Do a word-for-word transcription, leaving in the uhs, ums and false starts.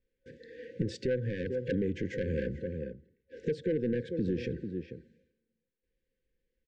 and still have a major triumph. Let's go to the next position.